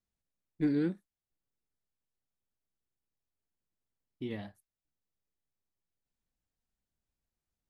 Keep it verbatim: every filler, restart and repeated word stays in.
Mm-mm. Iya.